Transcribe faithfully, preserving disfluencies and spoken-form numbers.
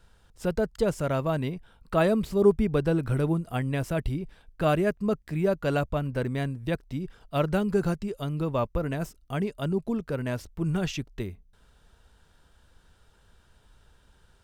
सततच्या सरावाने कायमस्वरूपी बदल घडवून आणण्यासाठी कार्यात्मक क्रियाकलापांदरम्यान व्यक्ती अर्धांगघाती अंग वापरण्यास आणि अनुकूल करण्यास पुन्हा शिकते.